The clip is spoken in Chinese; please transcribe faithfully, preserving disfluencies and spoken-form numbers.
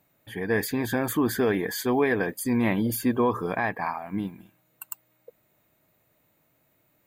大学的新生宿舍也是为了纪念伊西多和艾达而命名。